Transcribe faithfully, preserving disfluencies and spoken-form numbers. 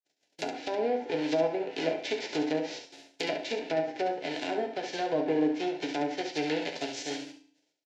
Fires involving electric scooters, electric bicycles and other personal mobility devices remain a concern.